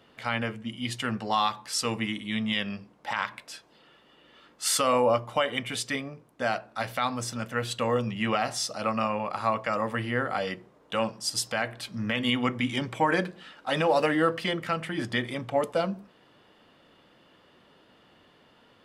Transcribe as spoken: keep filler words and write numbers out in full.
kind of the Eastern Bloc, Soviet Union pact. So uh, quite interesting that I found this in a thrift store in the U S. I don't know how it got over here. I don't suspect many would be imported. I know other European countries did import them.